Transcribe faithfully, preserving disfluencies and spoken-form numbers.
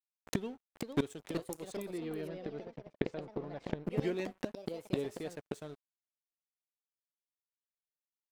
situación que no fue posible y obviamente empezaron con una acción violenta y agresivas a personas